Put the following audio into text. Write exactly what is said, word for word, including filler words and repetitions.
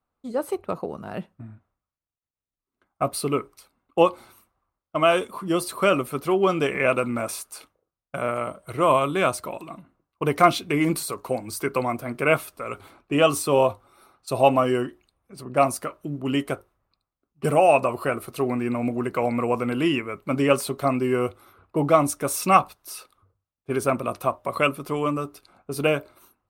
nya situationer. Mm. Absolut. Och jag menar, just självförtroende är den mest eh, rörliga skalan. Och det, kanske, det är inte så konstigt om man tänker efter. Dels så, så har man ju så ganska olika grad av självförtroende inom olika områden i livet. Men dels så kan det ju gå ganska snabbt till exempel att tappa självförtroendet. Alltså det,